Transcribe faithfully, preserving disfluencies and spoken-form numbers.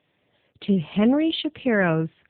to Henry Shapiro's